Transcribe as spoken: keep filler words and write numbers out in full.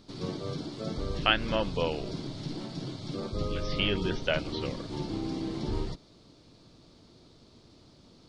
Find Mumbo. Let's heal this dinosaur.